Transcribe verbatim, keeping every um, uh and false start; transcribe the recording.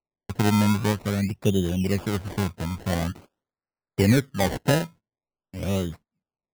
Oturumlarınıza falan dikkat edelim. Burası ofis ortamı falan demek başta ya